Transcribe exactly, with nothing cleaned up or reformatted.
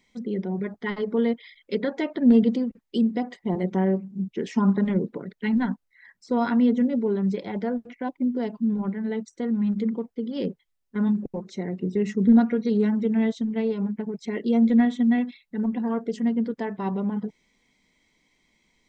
দিয়ে দাও, বাট তাই বলে এটা তো একটা নেগেটিভ ইম্প্যাক্ট ফেলে তার সন্তানের উপর, তাই না? সো আমি এজন্যই বললাম যে অ্যাডাল্টরা কিন্তু এখন মডার্ন লাইফস্টাইল মেনটেন করতে গিয়ে এমন করছে আর কি, যে শুধুমাত্র যে ইয়াং জেনারেশনরাই এমনটা হচ্ছে, আর ইয়াং জেনারেশনের এমনটা হওয়ার পেছনে কিন্তু তার বাবা মা